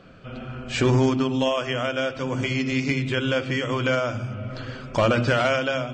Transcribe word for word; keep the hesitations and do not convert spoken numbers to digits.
شهود الله على توحيده جل في علاه. قال تعالى: